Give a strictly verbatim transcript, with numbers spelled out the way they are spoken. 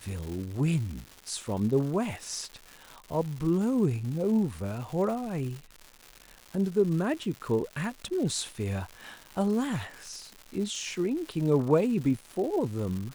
evil winds from the west are blowing over Horai, and the magical atmosphere, alas, is shrinking away before them.